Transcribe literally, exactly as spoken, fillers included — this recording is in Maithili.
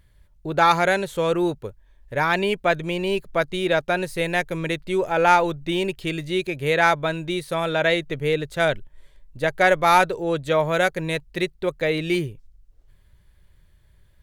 उदाहरणस्वरूप, रानी पद्मिनीक पति रतन सेनक मृत्यु अलाउद्दीन खिलजीक घेराबन्दीसँ लड़ैत भेल छल, जकर बाद ओ जौहरक नेतृत्व कयलीह।